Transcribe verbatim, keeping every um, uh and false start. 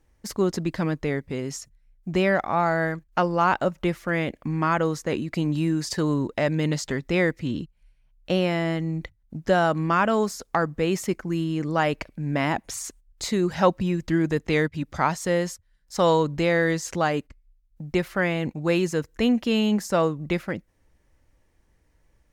school to become a therapist, there are a lot of different models that you can use to administer therapy. And the models are basically like maps to help you through the therapy process. So there's like different ways of thinking. So different